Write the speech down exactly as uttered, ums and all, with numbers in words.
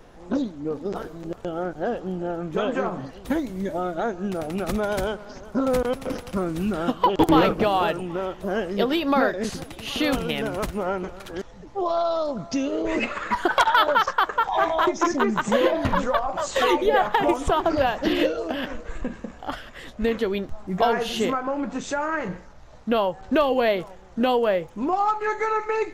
Oh my god! Elite Mercs, shoot him! Whoa, dude! That was awesome, dude! Yeah, I saw that! Ninja, we. You guys, oh shit! This is my moment to shine! No, no way! No way! Mom, you're gonna make